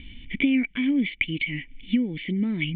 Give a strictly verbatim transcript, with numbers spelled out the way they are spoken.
They are ours, Peter, yours and mine.